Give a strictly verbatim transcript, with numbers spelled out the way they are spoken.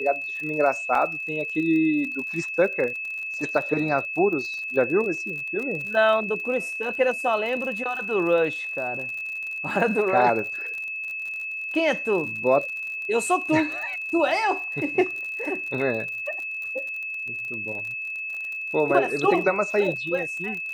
pegada de filme engraçado. Tem aquele do Chris Tucker, Sexta-feira em Apuros. Já viu esse filme? Não, do Chris Tucker eu só lembro de Hora do Rush, cara. Hora do Rush. Cara, quem é tu? Bota... Eu sou tu. Tu é eu? É. Muito bom. Pô, mas eu vou ter que dar uma saidinha aqui.